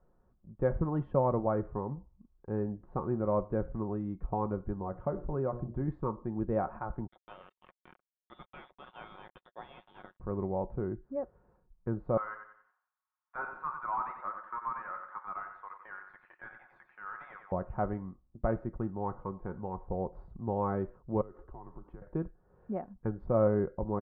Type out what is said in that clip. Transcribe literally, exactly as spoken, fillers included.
definitely shied away from, and something that I've definitely kind of been like, hopefully I can do something without having to for a little while too. Yep. And so that's something that I need to overcome. I need to overcome that own sort of fear and insecurity of like having basically my content, my thoughts, my work kind of rejected. Yeah. And so I'm like,